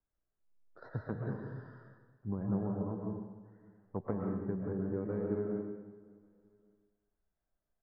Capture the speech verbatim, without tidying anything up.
Bueno, bueno, pues, lo pendiente, pues yo le,